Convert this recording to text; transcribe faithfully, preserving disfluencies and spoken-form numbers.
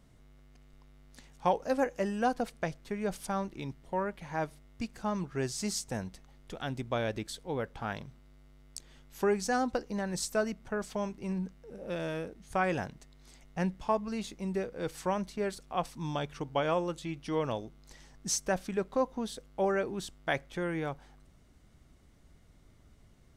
However, a lot of bacteria found in pork have become resistant to antibiotics over time. For example, in a study performed in uh, Thailand and published in the uh, Frontiers of Microbiology journal, Staphylococcus aureus bacteria